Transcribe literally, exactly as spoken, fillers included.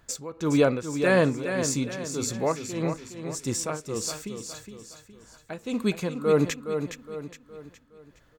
What do we understand when we see Jesus washing his disciples' feet? I think we can learn to